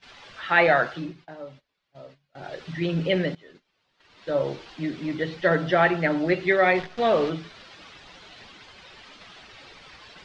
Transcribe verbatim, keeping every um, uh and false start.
hierarchy of, of uh, dream images. So you, you just start jotting down with your eyes closed